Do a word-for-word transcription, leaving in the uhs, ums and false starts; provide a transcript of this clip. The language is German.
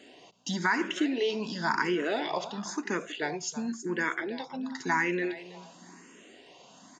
Die Weibchen legen ihre Eier auf den Futterpflanzen oder anderen kleinen